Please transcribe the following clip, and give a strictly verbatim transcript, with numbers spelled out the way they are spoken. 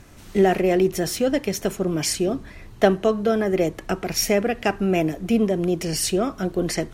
La realització d'aquesta formació tampoc dóna dret a percebre cap mena d'indemnització en concepte